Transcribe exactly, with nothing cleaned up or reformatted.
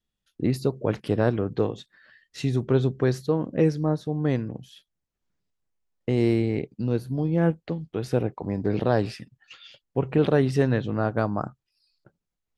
Listo, cualquiera de los dos. Si su presupuesto es más o menos, eh, no es muy alto, entonces te recomiendo el Ryzen, porque el Ryzen es una gama.